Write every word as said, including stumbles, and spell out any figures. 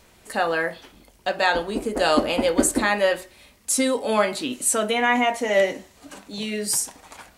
color about a week ago, and it was kind of too orangey. So then I had to use